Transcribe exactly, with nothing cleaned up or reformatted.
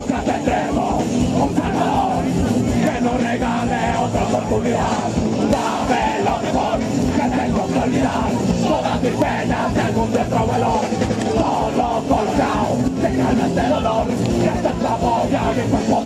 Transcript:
Ya tendremos un Salvador que nos regale otra oportunidad. Dame lo mejor que tengo que olvidar, todas mis penas de algún de otro valor. Solo colocado, déjame este dolor, que esta es la polla de mi cuerpo.